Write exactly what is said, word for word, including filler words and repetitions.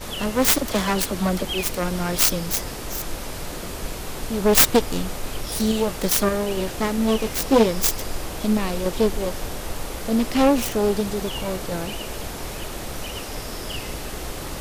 I was at the house of Monte Cristo on our Simpsons. We were speaking, he of the sorrow your family had experienced, and I of your grief, when a carriage rolled into the courtyard.